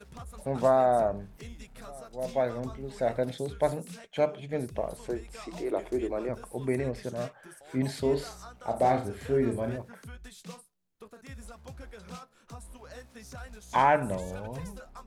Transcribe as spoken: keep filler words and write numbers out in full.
On va, on va par exemple certaines choses. Par exemple, tu, as, tu viens de passer, citer la feuille de manioc. Au Bénin aussi, on a une sauce à base de feuilles de manioc. Ah non.